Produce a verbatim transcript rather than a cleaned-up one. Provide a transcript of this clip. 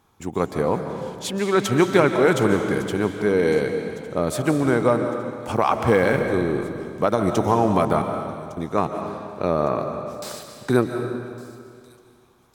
좋을 것 같아요. 십육일에 저녁 때 할 거예요. 저녁 때. 저녁 때 어, 세종문화회관 바로 앞에 그 마당 있죠. 광화문 마당. 그러니까 어, 그냥